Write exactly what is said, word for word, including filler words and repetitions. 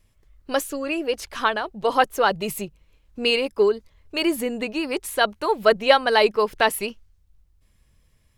ਮਸੂਰੀ ਵਿੱਚ ਖਾਣਾ ਬਹੁਤ ਸੁਆਦੀ ਸੀ। ਮੇਰੇ ਕੋਲ ਮੇਰੀ ਜ਼ਿੰਦਗੀ ਵਿੱਚ ਸਭ ਤੋਂ ਵਧੀਆ ਮਲਾਈ ਕੋਫ਼ਤਾ ਸੀ।